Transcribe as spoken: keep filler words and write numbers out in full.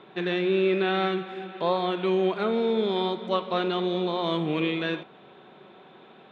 علينا قالوا أنطقنا الله الذي